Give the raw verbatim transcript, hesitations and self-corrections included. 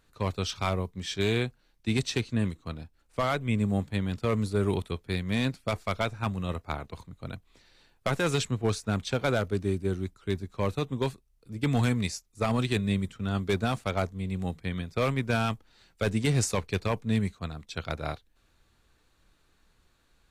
کارتاش خراب میشه دیگه چک نمیکنه، فقط مینیمم پیمنت ها رو میذاره رو اوتو پیمنت و فقط همونا رو پرداخت میکنه. وقتی ازش میپرسیدم چقدر بدهی داری روی کریدیت کارتات، میگفت دیگه مهم نیست، زمانی که نمیتونم بدم فقط مینیمم پیمنت ها رو میدم و دیگه حساب کتاب نمیکنم چقدر